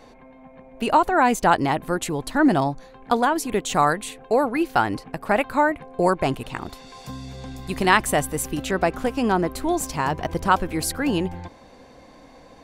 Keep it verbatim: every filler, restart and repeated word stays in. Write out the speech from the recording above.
The Authorize dot net virtual terminal allows you to charge or refund a credit card or bank account. You can access this feature by clicking on the Tools tab at the top of your screen